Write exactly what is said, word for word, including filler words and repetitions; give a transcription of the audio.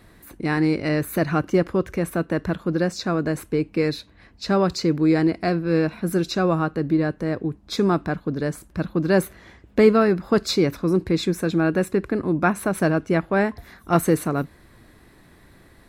yani serhatiye podcasta te perxudres çawa dest pêkir çawa çêbû yani ev hizir çawa hate bîrate û çima perxudres perxudres peyva wê bi xwe çi ye dixwazin pêşî wisa ji me re dest pê bikin û behsa serhatiya xwe a sê salan